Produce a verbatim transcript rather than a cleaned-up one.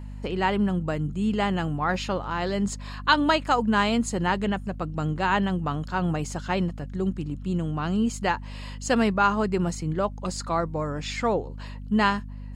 sa ilalim ng bandila ng Marshall Islands ang may kaugnayan sa naganap na pagbanggaan ng bangkang may sakay na tatlong Pilipinong mangingisda sa may Bajo de Masinloc o Scarborough Shoal na